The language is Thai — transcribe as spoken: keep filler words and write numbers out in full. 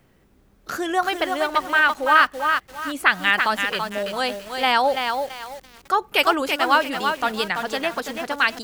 คือเรื่องไม่เป็นเรื่องมากๆเพราะว่ามีสั่งงานตอนสิบเอ็ดโมงเว้ยแล้วก็แกก็รู้ใช่ไหมว่าอยู่ดีตอนเย็นน่ะเขาจะเรียกประชุมเขาจะมา